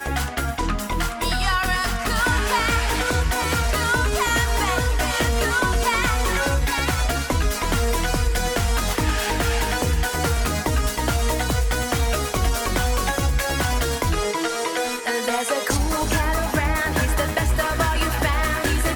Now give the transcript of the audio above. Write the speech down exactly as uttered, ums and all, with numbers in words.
There's a cool cat around, he's the best of all your fans. He's a